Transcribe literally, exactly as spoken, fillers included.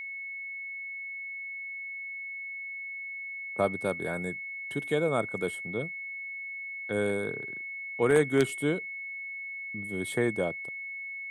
Tabii tabii, yani Türkiye'den arkadaşımdı. Ee, Oraya göçtü. Şeydi hatta.